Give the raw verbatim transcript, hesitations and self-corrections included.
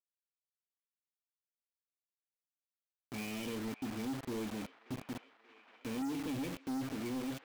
Cara, eu vou te dizer uma coisa. Tem muita recurso, viu?